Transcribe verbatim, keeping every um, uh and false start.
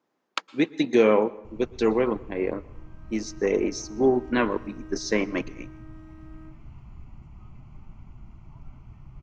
With the girl with the ribbon hair, his days would never be the same again.